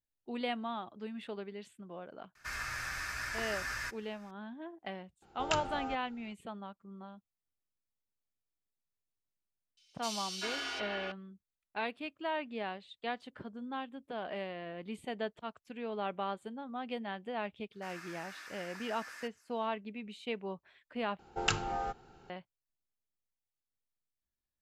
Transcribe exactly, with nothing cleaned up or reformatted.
Ulema. Duymuş olabilirsin bu arada. Evet. Ulema. Hı, evet. Ama bazen gelmiyor insanın aklına. Tamamdır. Eee, erkekler giyer. Gerçi kadınlarda da eee, lisede taktırıyorlar bazen ama genelde erkekler giyer. Eee, bir aksesuar gibi bir şey bu. Kıyafette.